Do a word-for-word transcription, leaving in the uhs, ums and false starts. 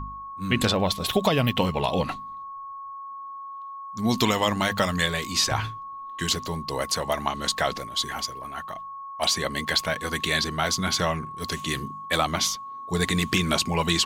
Mm. Mitä sä vastaisit? Kuka Jani Toivola on? No, mulla tulee varmaan ekana mieleen isä. Kyllä se tuntuu, että se on varmaan myös käytännössä ihan sellainen aika asia, minkä sitä jotenkin ensimmäisenä se on jotenkin elämässä kuitenkin niin pinnas. Mulla on viisi